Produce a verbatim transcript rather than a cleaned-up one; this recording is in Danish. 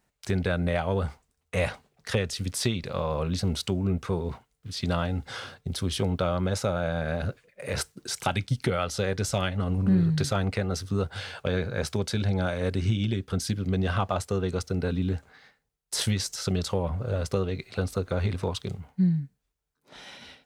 den der nerve af kreativitet og ligesom stolen på sin egen intuition. Der er masser af, af strategigørelse af design, og nu mm. design kan og så videre. Og jeg er stor tilhænger af det hele i princippet, men jeg har bare stadigvæk også den der lille twist, som jeg tror er stadigvæk et eller andet sted gør hele forskellen. Mm.